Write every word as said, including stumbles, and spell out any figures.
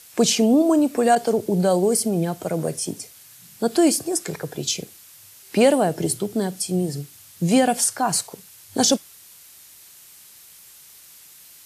Почему манипулятору удалось меня поработить? На то есть несколько причин. Первое – преступный оптимизм. Вера в сказку. Наша